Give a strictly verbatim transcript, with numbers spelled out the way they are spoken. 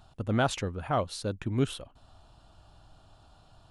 But the master of the house said to Musa,